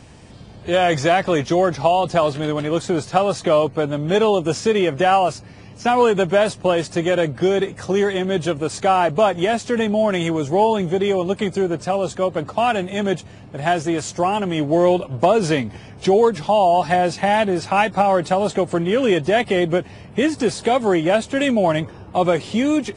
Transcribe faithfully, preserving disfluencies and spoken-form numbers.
Yeah, exactly. George Hall tells me that when he looks through his telescope in the middle of the city of Dallas, it's not really the best place to get a good, clear image of the sky. But yesterday morning, he was rolling video and looking through the telescope and caught an image that has the astronomy world buzzing. George Hall has had his high-powered telescope for nearly a decade, but his discovery yesterday morning of a huge